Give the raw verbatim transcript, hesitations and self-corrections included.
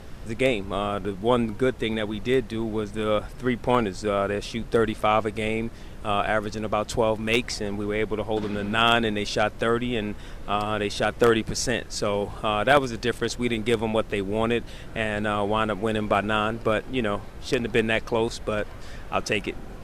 the game. Uh, the one good thing that we did do was the three-pointers. Uh, they shoot thirty-five a game, uh, averaging about twelve makes, and we were able to hold them to nine, and they shot thirty, and uh, they shot thirty percent. So uh, that was the difference. We didn't give them what they wanted and uh, wound up winning by nine. But, you know, shouldn't have been that close, but I'll take it.